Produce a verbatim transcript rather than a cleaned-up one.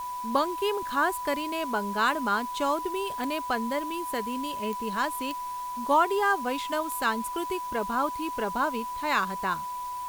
બંકિમ ખાસ કરીને બંગાળમાં ચૌદમી અને પંદરમી સદીની ઐતિહાસિક ગૌડિયા વૈષ્ણવ સાંસ્કૃતિક પ્રભાવથી પ્રભાવિત થયા હતા.